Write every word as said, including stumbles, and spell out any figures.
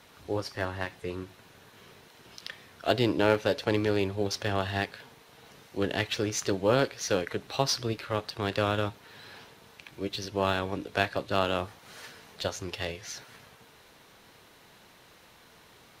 horsepower hack thing. I didn't know if that twenty million horsepower hack would actually still work, so it could possibly corrupt my data, which is why I want the backup data just in case.